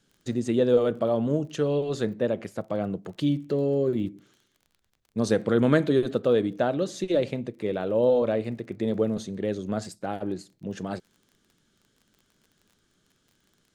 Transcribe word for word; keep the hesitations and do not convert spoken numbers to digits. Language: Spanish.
y dice, ya debe haber pagado mucho, se entera que está pagando poquito y no sé, por el momento yo he tratado de evitarlos. Sí, hay gente que la logra, hay gente que tiene buenos ingresos más estables, mucho más